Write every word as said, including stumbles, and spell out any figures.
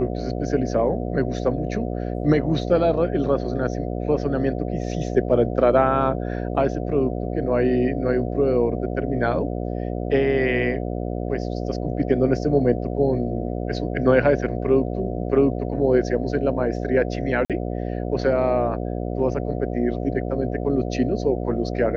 que es especializado, me gusta mucho, me gusta la, el razonamiento que hiciste para entrar a, a ese producto, que no hay, no hay un proveedor determinado. Eh, pues tú estás compitiendo en este momento con, eso no deja de ser un producto, un producto como decíamos en la maestría chineable, o sea, tú vas a competir directamente con los chinos o con los que hagan